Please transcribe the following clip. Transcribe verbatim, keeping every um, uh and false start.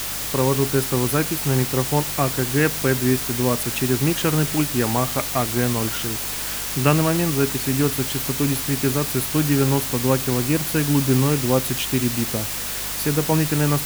Провожу тестовую запись на микрофон а ка гэ пэ двести двадцать через микшерный пульт Yamaha а гэ ноль шесть. В данный момент запись ведется с частотой дискретизации сто девяносто два килогерца и глубиной двадцать четыре бита. Все дополнительные настройки